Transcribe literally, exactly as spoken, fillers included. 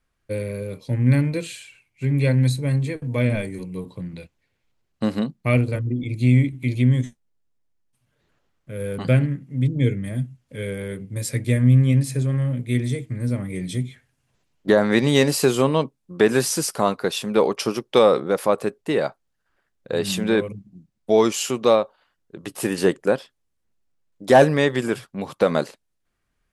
Ee, Homelander'ın gelmesi bence bayağı iyi oldu o konuda. Hı hı. Harbiden bir ilgi, ilgimi yük- Hı Ee, hı. ben bilmiyorum ya. Ee, mesela Genvi'nin yeni sezonu gelecek mi? Ne zaman gelecek? Genvi'nin yeni sezonu belirsiz kanka. Şimdi o çocuk da vefat etti ya. E, Hmm, şimdi doğru. Boys'u da bitirecekler. Gelmeyebilir muhtemel.